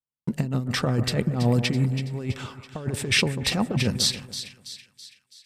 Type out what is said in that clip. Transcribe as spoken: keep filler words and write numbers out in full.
and untried technology, namely artificial intelligence.